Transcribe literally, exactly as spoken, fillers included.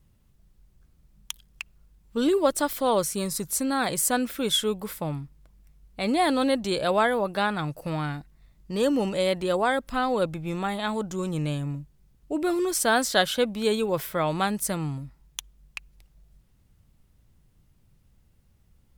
Woolly Waterfalls yɛ nsutene a esiane firi soro gu fam. Ɛnyɛ ɛno ne deɛ ɛware wɔ Ghana nko a, na mmom ɛyɛ deɛ ɛware paa wɔ abibiman ahodoɔ nyinaa mu. Wobɛhunu saa nsrahwɛbea yi wɔ Frau mantam mu.